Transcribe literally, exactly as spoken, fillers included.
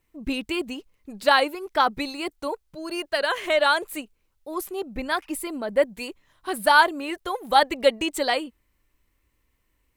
ਬੇਟੇ ਦੀ ਡਰਾਈਵਿੰਗ ਕਾਬਲੀਅਤ ਤੋਂ ਪੂਰੀ ਤਰ੍ਹਾਂ ਹੈਰਾਨ ਸੀ! ਉਸ ਨੇ ਬਿਨਾਂ ਕਿਸੇ ਮਦਦ ਦੇ ਹਜ਼ਾਰ ਮੀਲ ਤੋਂ ਵੱਧ ਗੱਡੀ ਚੱਲਾਈ!